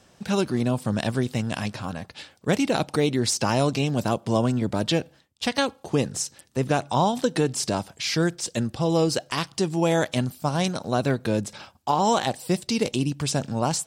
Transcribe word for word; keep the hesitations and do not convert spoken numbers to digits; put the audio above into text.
Pellegrino from Everything Iconic. Ready to upgrade your style game without blowing your budget? Check out Quince. They've got all the good stuff, shirts and polos, activewear, and fine leather goods, all at fifty to eighty percent less